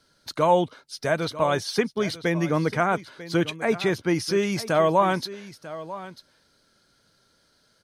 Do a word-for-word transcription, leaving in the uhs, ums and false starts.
Gold status by simply spending on the card. Search H S B C Star Alliance.